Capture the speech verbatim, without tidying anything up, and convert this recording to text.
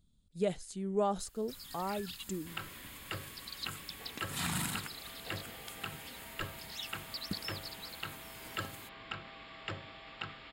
Yes, you rascal, I do.